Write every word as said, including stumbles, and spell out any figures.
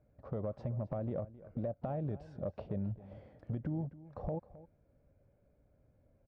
kunne jeg godt tænke mig bare lige at lære dig lidt at kende. Vil du kort